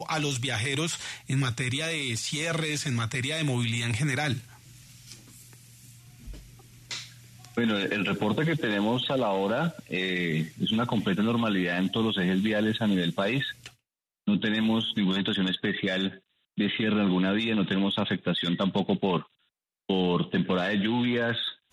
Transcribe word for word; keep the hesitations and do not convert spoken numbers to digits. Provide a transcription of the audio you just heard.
a los viajeros en materia de cierres, en materia de movilidad en general? Bueno, el reporte que tenemos a la hora eh, es una completa normalidad en todos los ejes viales a nivel país. No tenemos ninguna situación especial de cierre de alguna vía, no tenemos afectación tampoco por, por temporada de lluvias